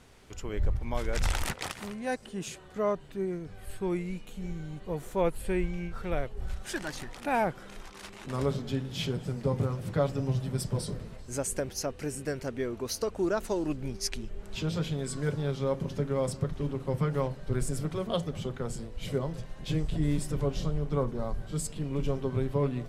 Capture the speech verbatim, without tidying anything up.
człowieka pomagać. Jakieś proty, słoiki, owoce i chleb. Przyda się. Tak. Należy dzielić się tym dobrem w każdy możliwy sposób. Zastępca prezydenta Białegostoku Rafał Rudnicki. Cieszę się niezmiernie, że oprócz tego aspektu duchowego, który jest niezwykle ważny przy okazji świąt, dzięki Stowarzyszeniu Droga, wszystkim ludziom dobrej woli